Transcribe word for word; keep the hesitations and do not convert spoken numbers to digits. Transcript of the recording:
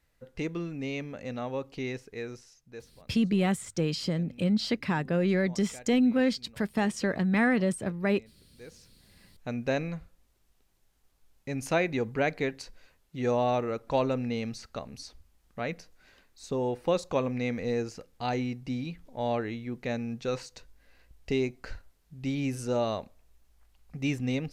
Table name in our case is this one. P B S station in Chicago. You're a distinguished professor emeritus of rate. This. And then inside your brackets, your column names comes, right? So first column name is I D, or you can just take these uh, these names